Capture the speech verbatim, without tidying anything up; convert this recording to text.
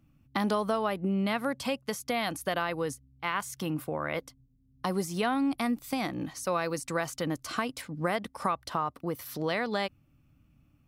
And although I'd never take the stance that I was asking for it, I was young and thin, so I was dressed in a tight red crop top with flare legs